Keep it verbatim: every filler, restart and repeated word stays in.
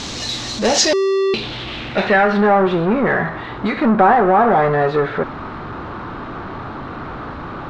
That's a thousand dollars a year. You can buy a water ionizer for